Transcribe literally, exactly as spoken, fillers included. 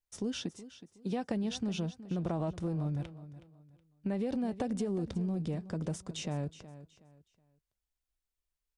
Слышать? Я, конечно же, набрала твой номер. Наверное, так делают многие, когда скучают.